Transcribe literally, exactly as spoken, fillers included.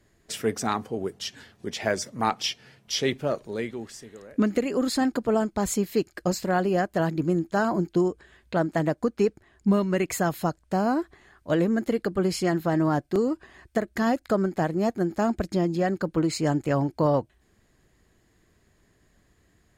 Menteri Urusan Kepulauan Pasifik Australia telah diminta untuk, dalam tanda kutip, memeriksa fakta oleh Menteri Kepolisian Vanuatu terkait komentarnya tentang perjanjian kepolisian Tiongkok.